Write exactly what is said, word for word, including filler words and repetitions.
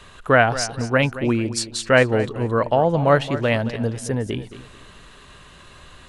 Grass and rank weeds straggled over all the marshy land in the vicinity.